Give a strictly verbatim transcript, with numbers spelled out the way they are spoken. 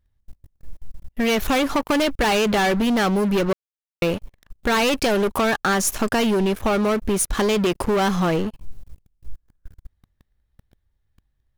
ৰেফাৰীসকলে প্ৰায়ে ডাৰ্বি নামও ব্যৱহাৰ কৰে, প্ৰায়ে তেওঁলোকৰ আঁচ থকা ইউনিফৰ্মৰ পিছফালে দেখুওৱা হয়।